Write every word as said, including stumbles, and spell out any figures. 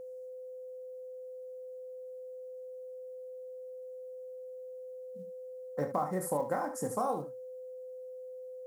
É para refogar que você fala?